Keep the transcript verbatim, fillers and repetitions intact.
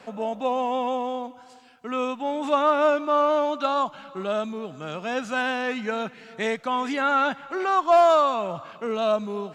bonbon. Le bon vin m'endort, l'amour me réveille, et quand vient l'aurore, l'amour